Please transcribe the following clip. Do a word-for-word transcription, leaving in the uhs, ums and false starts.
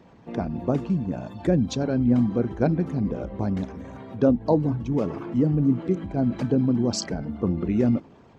kan baginya ganjaran yang berganda-ganda banyaknya. Dan Allah jualah yang menyempitkan dan meluaskan pemberian